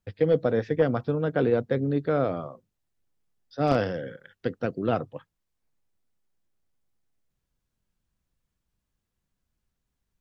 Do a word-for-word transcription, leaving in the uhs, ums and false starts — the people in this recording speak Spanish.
Es que me parece que además tiene una calidad técnica, ¿sabes? Espectacular, pues.